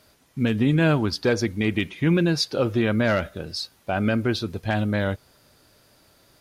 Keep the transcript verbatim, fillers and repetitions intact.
Medina was designated Humanist of the Americas by members of the Pan American